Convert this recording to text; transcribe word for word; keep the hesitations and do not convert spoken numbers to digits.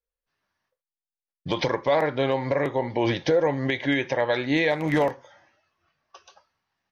D'autre part, de nombreux compositeurs ont vécu et travaillé à New York.